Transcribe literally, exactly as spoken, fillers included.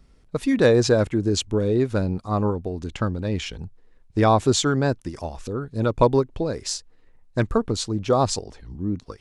A few days after this brave and honorable determination, the officer met the author in a public place and purposely jostled him rudely.